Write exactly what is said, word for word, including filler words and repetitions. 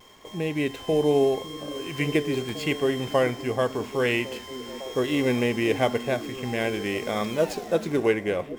maybe a total, if you can get these really cheap, or even find them through Harbor Freight, or even maybe a Habitat for Humanity. Um, that's that's a good way to go.